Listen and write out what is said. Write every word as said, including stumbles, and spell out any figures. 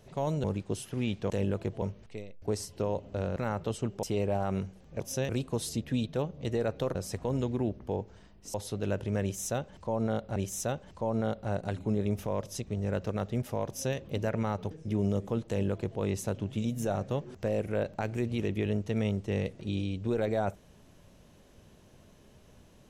con un ricostruito dello che, può, che questo eh, nato sul posto si era ricostituito ed era tornato al secondo gruppo posto della prima rissa con, rissa, con eh, alcuni rinforzi, quindi era tornato in forze ed armato di un coltello che poi è stato utilizzato per aggredire violentemente i due ragazzi.